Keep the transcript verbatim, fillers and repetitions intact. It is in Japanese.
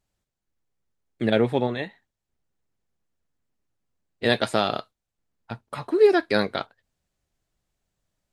なるほどね。え、なんかさ、あ、格ゲーだっけなんか、